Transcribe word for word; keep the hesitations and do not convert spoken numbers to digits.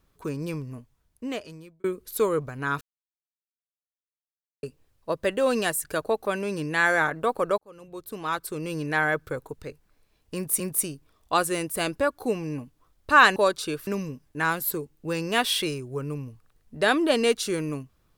kwenyim no na enyibir so reba na opede onya sika kokko no nyinara dokodoko no botum ato no nyinara prekope intinti ozentempe kum no pa ko chef no mu nanso wenya hwe wo no mu dam de nature no